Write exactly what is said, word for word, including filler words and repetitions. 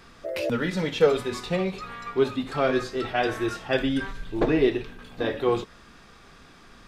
The reason we chose this tank was because it has this heavy lid that goes